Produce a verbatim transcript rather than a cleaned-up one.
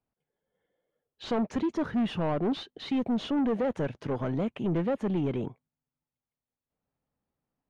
Sa'n tritich húshâldens sieten sûnder wetter troch in lek yn de wetterlieding.